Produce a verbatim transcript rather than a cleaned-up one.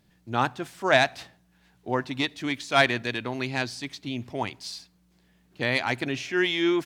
not to fret or to get too excited that it only has sixteen points. Okay, I can assure you